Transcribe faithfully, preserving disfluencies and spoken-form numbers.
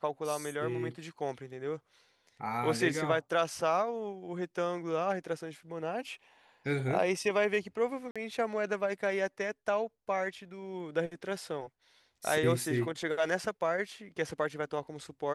calcular o melhor momento Sei. de compra, entendeu? Ou Ah, seja, você vai legal. traçar o, o retângulo lá, a retração de Fibonacci, Aham. aí você vai ver que provavelmente a moeda vai cair até tal parte do, da retração. Aí, ou Sei, seja, quando sei. chegar nessa parte, que essa parte vai tomar como suporte,